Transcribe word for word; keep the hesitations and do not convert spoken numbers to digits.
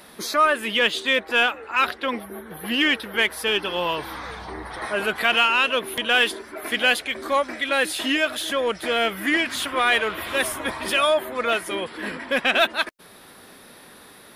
Scheiße, hier steht äh, Achtung, Wildwechsel drauf. Also keine Ahnung, vielleicht, vielleicht kommen gleich Hirsche und äh, Wildschweine und fressen mich auf oder so.